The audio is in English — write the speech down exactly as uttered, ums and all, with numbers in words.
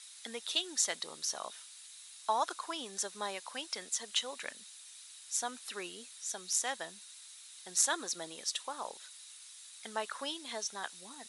And the king said to himself, "All the queens of my acquaintance have children, some three, some seven, and some as many as twelve, and my queen has not one.